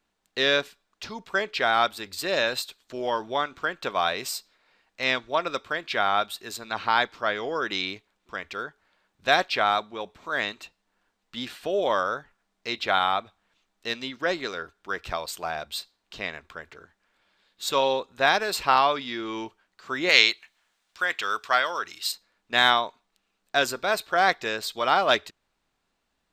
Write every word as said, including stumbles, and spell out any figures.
if two print jobs exist for one print device, and one of the print jobs is in the high priority printer, that job will print before a job in the regular Brickhouse Labs Canon printer. So that is how you create printer priorities. Now, as a best practice, what I like to